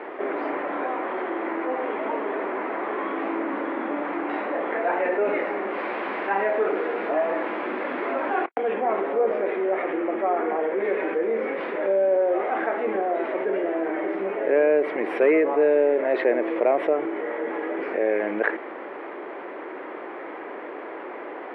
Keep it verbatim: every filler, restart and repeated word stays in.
ناحية تونس ناحية تونس مجموعة متوالسة في أحد المطاعم العربية في باريس. الأخ أعطينا قدمنا اسمك. اسمي السيد، نعيش هنا في فرنسا.